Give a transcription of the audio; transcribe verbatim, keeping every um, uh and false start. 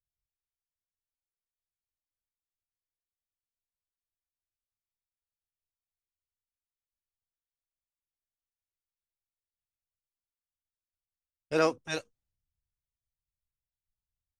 Pero, pero,